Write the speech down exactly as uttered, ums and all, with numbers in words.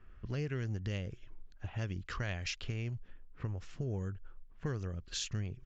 Later in the day, a heavy crash came from a ford further up the stream.